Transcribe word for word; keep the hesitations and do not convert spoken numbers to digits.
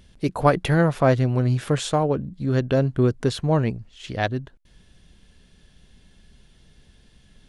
It quite terrified him when he first saw what you had done to it this morning," she added.